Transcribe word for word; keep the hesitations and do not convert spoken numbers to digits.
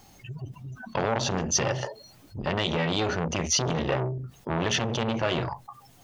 Ɣur-s nettat, anagar yiwet n tidet i yellan, ulac amkan i tayeḍ.